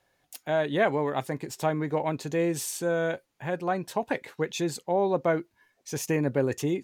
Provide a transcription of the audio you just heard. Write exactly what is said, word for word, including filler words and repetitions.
Uh, yeah, well, I think it's time we got on today's uh, headline topic, which is all about sustainability.